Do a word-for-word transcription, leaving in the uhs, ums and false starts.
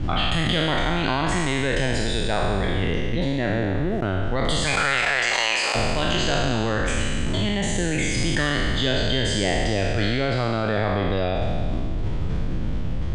啊，有啊，你被开始知道我也应该我不知道 a bunch of stuff in the works. Can't necessarily speak on it just just yet. Yeah, but you guys all know that how big they are.